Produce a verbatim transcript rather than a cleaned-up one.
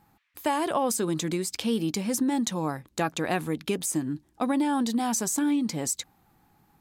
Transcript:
Thad also introduced Katie to his mentor, Doctor Everett Gibson, a renowned NASA scientist